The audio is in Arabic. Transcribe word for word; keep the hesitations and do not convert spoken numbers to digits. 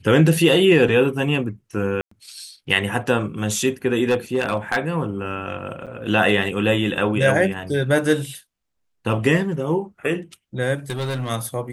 طب انت في اي رياضة تانية بت يعني حتى مشيت كده ايدك فيها او حاجة، ولا لا يعني قليل قوي قوي لعبت يعني؟ بدل. طب جامد اهو، حلو. لعبت بدل مع اصحابي.